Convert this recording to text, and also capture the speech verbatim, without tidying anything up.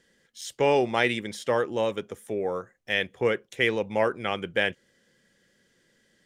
Spo might even start Love at the four and put Caleb Martin on the bench.